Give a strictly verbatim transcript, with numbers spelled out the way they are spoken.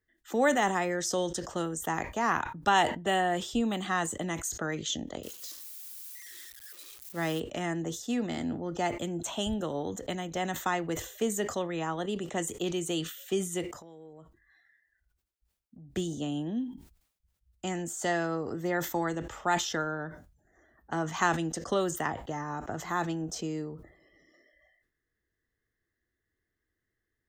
for that higher soul to close that gap. But the human has an expiration date, right? And the human will get entangled and identify with physical reality because it is a physical being. And so therefore the pressure of having to close that gap, of having to